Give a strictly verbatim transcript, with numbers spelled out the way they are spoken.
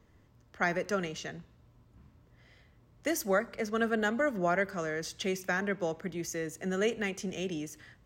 Private donation. This work is one of a number of watercolors Chase Vanderbilt produces in the late nineteen eighties